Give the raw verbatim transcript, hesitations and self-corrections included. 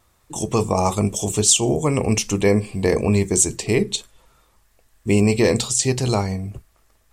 Gruppe waren Professoren und Studenten der Universität, wenige interessierte Laien.